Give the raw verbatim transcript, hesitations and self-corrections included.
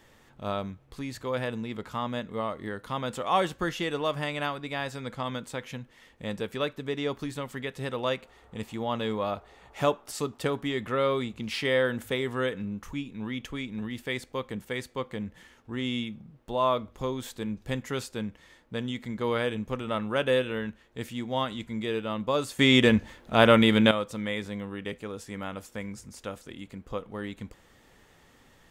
Um, please go ahead and leave a comment. Your comments are always appreciated. Love hanging out with you guys in the comment section. And if you like the video, please don't forget to hit a like. And if you want to uh, help Sliptopia grow, you can share and favorite and tweet and retweet and re-Facebook and Facebook and re-blog post and Pinterest, and then you can go ahead and put it on Reddit, or if you want, you can get it on BuzzFeed, and I don't even know. It's amazing and ridiculous the amount of things and stuff that you can put where you can